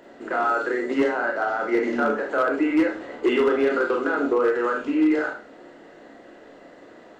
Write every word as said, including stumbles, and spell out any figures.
Cada tres días a Vializarca hasta Valdivia, ellos venían retornando desde Valdivia